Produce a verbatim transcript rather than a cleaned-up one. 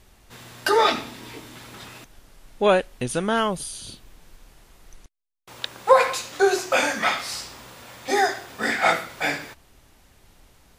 Come on! What is a mouse? What is a mouse? Here we have a